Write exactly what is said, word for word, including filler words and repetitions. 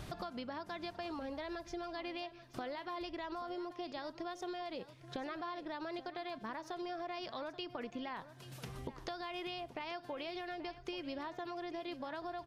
विवाह कार्य महिंद्रा मैक्सिमा गाड़ी रे कल्लाबाहाली ग्राम अभिमुखे जाउथबा समय चनाबाहाल ग्राम निकट में भारसाम्य हराई ओलटी पड़िथिला। उक्त गाड़ी रे प्राय बीस जन व्यक्ति विवाह सामग्री धरी बरघर